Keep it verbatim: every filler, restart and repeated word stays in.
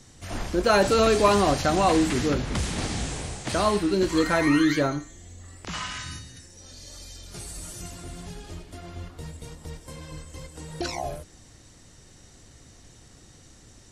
那再来最后一关哈，强化无主盾，强化无主盾就直接开名利箱。